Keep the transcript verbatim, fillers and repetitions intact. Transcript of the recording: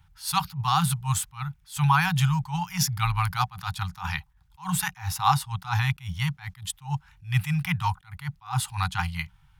سخت باز پرس پر سمایہ جلو کو اس گڑبڑ کا پتہ چلتا ہے اور اسے احساس ہوتا ہے کہ یہ پیکج تو نتن کے ڈاکٹر کے پاس ہونا چاہیے۔